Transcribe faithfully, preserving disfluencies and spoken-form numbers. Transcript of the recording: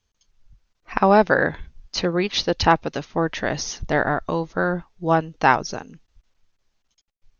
However, to reach the top of the fortress there are over one thousand.